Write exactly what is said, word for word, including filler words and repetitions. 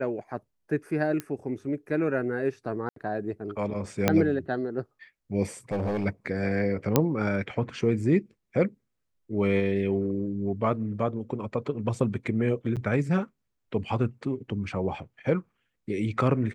لو حطيت فيها ألف وخمسمية كالوري انا قشطه معاك عادي، هن- خلاص يلا هعمل اللي بينا. تعمله. بص طب هقول لك آه تمام. آه تحط شويه زيت حلو. و- وبعد بعد ما تكون قطعت البصل بالكميه اللي انت عايزها، تقوم حاطط، تقوم مشوحه حلو. ي- يكرمل